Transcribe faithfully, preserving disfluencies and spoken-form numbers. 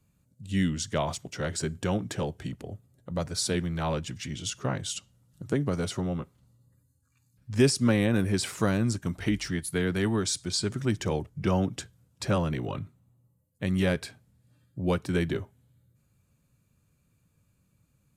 use gospel tracts that don't tell people about the saving knowledge of Jesus Christ. And think about this for a moment. This man and his friends, the compatriots there, they were specifically told, don't tell anyone. And yet, what do they do?